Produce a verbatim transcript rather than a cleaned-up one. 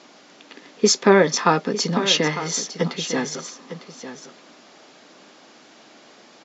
His parents, however, did not share his enthusiasm.